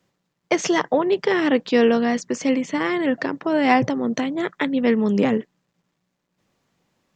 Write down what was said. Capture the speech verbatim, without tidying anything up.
Es la única arqueóloga especializada en el campo de alta montaña a nivel mundial.